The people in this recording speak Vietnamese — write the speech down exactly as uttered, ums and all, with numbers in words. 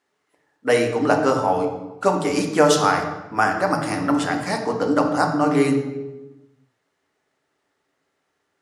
Đây cũng là cơ hội không chỉ cho xoài mà các mặt hàng nông sản khác của tỉnh Đồng Tháp nói riêng.